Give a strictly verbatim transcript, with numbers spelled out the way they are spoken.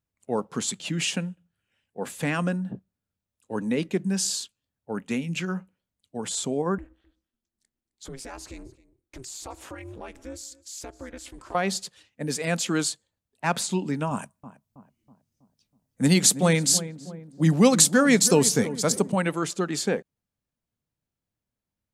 or persecution, or famine, or nakedness, or danger, or sword. So he's asking, can suffering like this separate us from Christ? And his answer is, absolutely not. And then he explains, we will experience those things. That's the point of verse thirty-six.